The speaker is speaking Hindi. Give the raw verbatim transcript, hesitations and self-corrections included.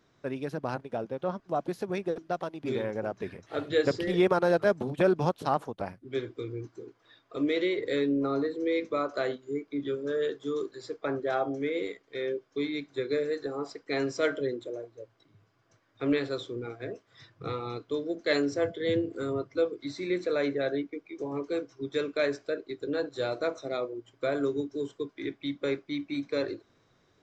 तरीके से बाहर निकालते हैं, तो हम वापस से वही गंदा पानी पी रहे हैं अगर आप देखें। अब जैसे जबकि ये माना जाता है भूजल बहुत साफ होता है। बिल्कुल बिल्कुल। और मेरे नॉलेज में एक बात आई है कि जो है जो जैसे पंजाब में कोई एक जगह है जहाँ से कैंसर ट्रेन चलाई जाती है, हमने ऐसा सुना है। आ, तो वो कैंसर ट्रेन आ, मतलब इसीलिए चलाई जा रही क्योंकि वहाँ का भूजल का स्तर इतना ज़्यादा खराब हो चुका है, लोगों को उसको P P P, P, P कर